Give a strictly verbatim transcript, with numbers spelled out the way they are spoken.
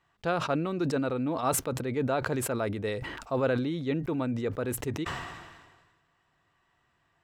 ಟ ಹನ್ನೊಂದು ಜನರನ್ನು ಆಸ್ಪತ್ರೆಗೆ ದಾಖಲಿಸಲಾಗಿದೆ. ಅವರಲ್ಲಿ ಎಂಟು ಮಂದಿಯ ಪರಿಸ್ಥಿತಿ